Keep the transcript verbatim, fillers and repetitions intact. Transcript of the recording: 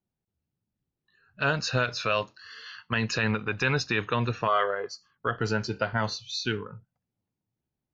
Ernst Herzfeld maintained that the dynasty of Gondophares represented the House of Sauron.